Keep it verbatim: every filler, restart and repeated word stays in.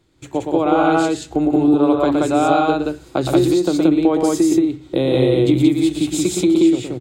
corporais, como gordura localizada, às vezes também pode ser é, diversification,